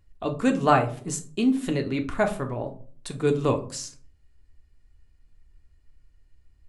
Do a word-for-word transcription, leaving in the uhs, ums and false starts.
A good life is infinitely preferable to good looks.